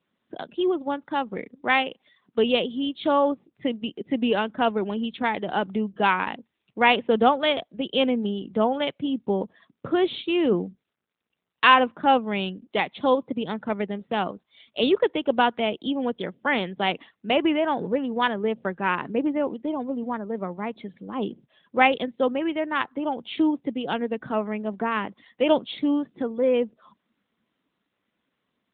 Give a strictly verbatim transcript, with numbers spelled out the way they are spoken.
he was once covered, right? But yet he chose to be to be uncovered when he tried to updo God, right? So don't let the enemy, don't let people push you out of covering that chose to be uncovered themselves. And you could think about that even with your friends. Like, maybe they don't really want to live for God. Maybe they they don't really want to live a righteous life, right? And so maybe they're not, they don't choose to be under the covering of God. They don't choose to live